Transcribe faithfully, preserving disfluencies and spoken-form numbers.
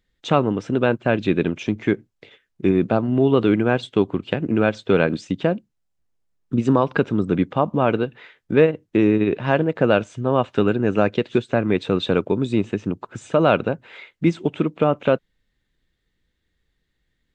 Çalmamasını ben tercih ederim. Çünkü e, ben Muğla'da üniversite okurken, üniversite öğrencisiyken bizim alt katımızda bir pub vardı ve e, her ne kadar sınav haftaları nezaket göstermeye çalışarak o müziğin sesini kıssalar da biz oturup rahat rahat